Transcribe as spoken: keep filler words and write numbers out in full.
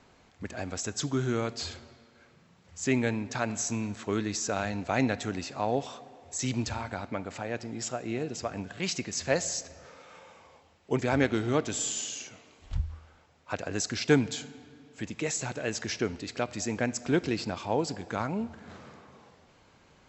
mit allem, was dazugehört. Singen, tanzen, fröhlich sein, Wein natürlich auch. Sieben Tage hat man gefeiert in Israel, das war ein richtiges Fest. Und wir haben ja gehört, es hat alles gestimmt. Für die Gäste hat alles gestimmt. Ich glaube, die sind ganz glücklich nach Hause gegangen.